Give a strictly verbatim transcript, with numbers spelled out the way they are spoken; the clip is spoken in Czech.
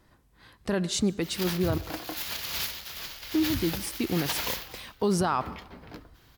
Tradiční pečivo z bílém dědictví UNESCO. O záp.